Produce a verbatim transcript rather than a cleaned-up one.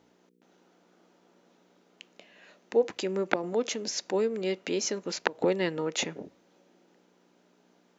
попки мы помочим спой мне песенку спокойной ночи